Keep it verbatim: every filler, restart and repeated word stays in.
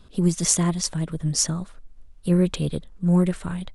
He was dissatisfied with himself, irritated, mortified.